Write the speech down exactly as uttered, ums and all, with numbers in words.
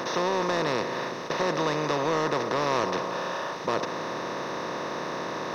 so many peddling the word of God, but